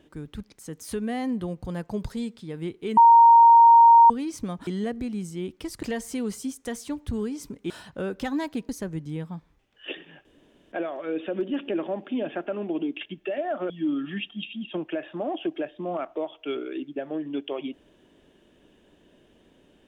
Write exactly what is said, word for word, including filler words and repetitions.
que toute cette semaine, donc on a compris qu'il y avait énormément de tourisme et labellisé. Qu'est-ce que classer aussi station tourisme et euh, Carnac, qu'est-ce que ça veut dire ? Alors, euh, ça veut dire qu'elle remplit un certain nombre de critères qui euh, justifient son classement. Ce classement apporte euh, évidemment une notoriété